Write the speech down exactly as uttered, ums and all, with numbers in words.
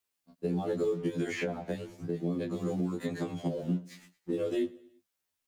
They want to go do their shopping. They want to go to work and come home. You know, they